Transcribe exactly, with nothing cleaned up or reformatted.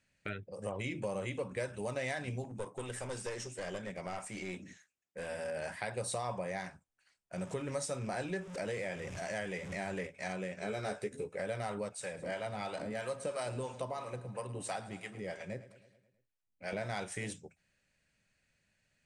فعلا. رهيبه رهيبه بجد، وانا يعني مجبر كل خمس دقايق اشوف اعلان يا جماعه في ايه. آه حاجه صعبه يعني. انا كل مثلا ما اقلب الاقي اعلان اعلان اعلان اعلان اعلان على التيك توك، اعلان على الواتساب، اعلان على يعني الواتساب قال لهم طبعا، ولكن برضه ساعات بيجيب لي اعلانات، اعلان على الفيسبوك.